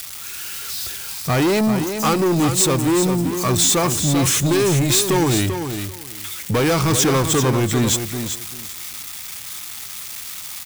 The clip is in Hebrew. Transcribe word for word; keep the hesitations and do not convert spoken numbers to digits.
האם אנו ניצבים על סף מפנה היסטורי ביחס של ארצות הברית לישראל?